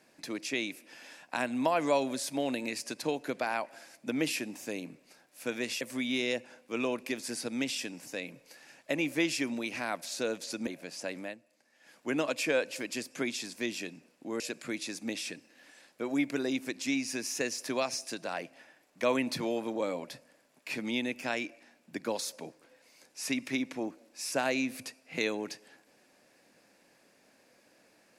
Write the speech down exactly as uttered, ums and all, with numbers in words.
to achieve. And my role this morning is to talk about the mission theme for this. Every year, the Lord gives us a mission theme. Any vision we have serves the purpose, amen. We're not a church that just preaches vision. We're a church that preaches mission. But we believe that Jesus says to us today, go into all the world, communicate the gospel, see people saved, healed,